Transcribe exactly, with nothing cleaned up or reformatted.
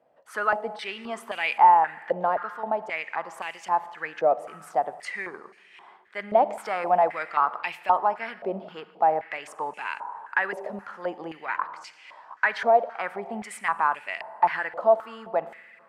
So like the genius that I am, the night before my date, I decided to have three drops instead of two. The next day when I woke up, I felt like I had been hit by a baseball bat. I was completely whacked. I tried everything to snap out of it. I had a coffee, went